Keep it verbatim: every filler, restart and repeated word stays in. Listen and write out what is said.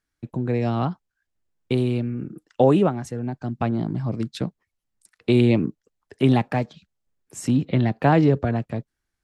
congregaba, em, o iban a hacer una campaña, mejor dicho, em, en la calle, ¿sí? En la calle para que